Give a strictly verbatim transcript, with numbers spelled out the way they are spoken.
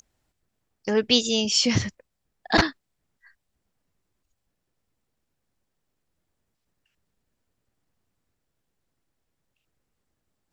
因为毕竟学的，